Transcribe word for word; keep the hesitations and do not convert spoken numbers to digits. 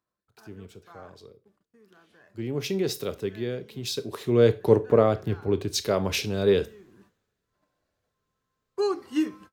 aktivně předcházet. Greenwashing je strategie, k níž se uchyluje korporátně politická mašinérie.